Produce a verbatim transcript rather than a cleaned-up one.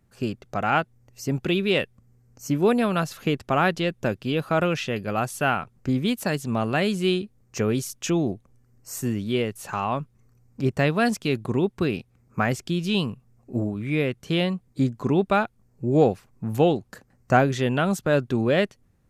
Хит-парад. Всем привет! Сегодня у нас в хит-параде такие хорошие голоса. Певица из Малайзии Joyce Chu, Си Е Цао, и тайванские группы Майский день, У Юэ Тян и группа Wolf, Волк. Также нам спел дуэт